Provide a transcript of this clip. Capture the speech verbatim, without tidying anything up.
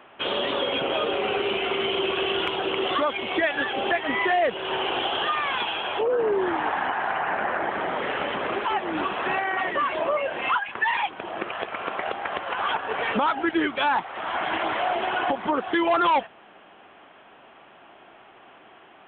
Cross the jet, that's the second save. Mark Viduka. Put a two one up.